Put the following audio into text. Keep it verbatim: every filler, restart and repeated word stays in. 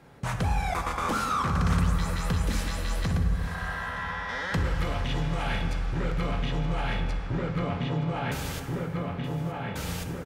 Rip up your mind, rip up your mind, rip up your mind.